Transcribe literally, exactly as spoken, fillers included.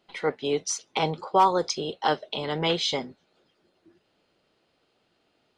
attributes and quality of animation.